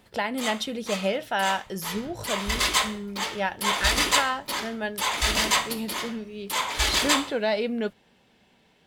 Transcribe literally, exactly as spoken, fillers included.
kleine natürliche Helfer suchen, ja, ein Anker, wenn man, wenn man jetzt irgendwie schwimmt oder eben eine